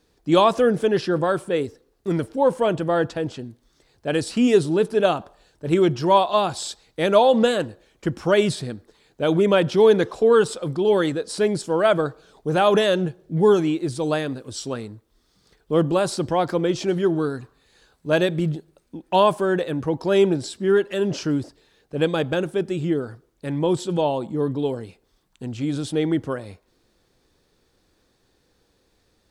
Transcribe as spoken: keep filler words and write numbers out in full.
the author and finisher of our faith, in the forefront of our attention, that as He is lifted up, that He would draw us and all men to praise Him, that we might join the chorus of glory that sings forever, without end, worthy is the Lamb that was slain. Lord, bless the proclamation of Your word. Let it be offered and proclaimed in spirit and in truth, that it might benefit the hearer, and most of all, Your glory. In Jesus' name we pray.